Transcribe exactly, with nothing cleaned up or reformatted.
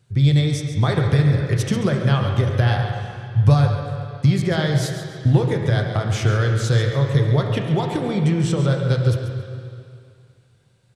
B and A's might have been there. It's too late now to get that. But these guys look at that, I'm sure, and say, okay, what can, what can we do so that, that this